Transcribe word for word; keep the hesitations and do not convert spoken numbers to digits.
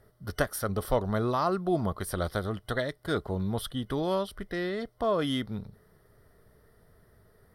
The Text and the Form è l'album, questa è la title track con Mosquito ospite, e poi